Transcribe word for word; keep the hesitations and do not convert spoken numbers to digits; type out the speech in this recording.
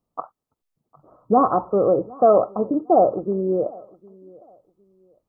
Yeah, absolutely. So I think that we